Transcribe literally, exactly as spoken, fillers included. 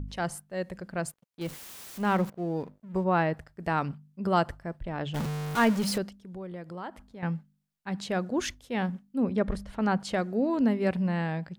часто это как раз-таки на руку бывает, когда гладкая пряжа. Ади все-таки более гладкие, а чиагушки, ну, я просто фанат чиагу, наверное,